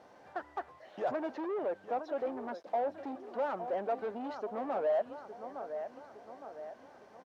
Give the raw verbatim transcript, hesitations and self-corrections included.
Ja. Maar natuurlijk, ja. Dat soort dingen moest altijd brand. En dat bewijst het nog maar weer.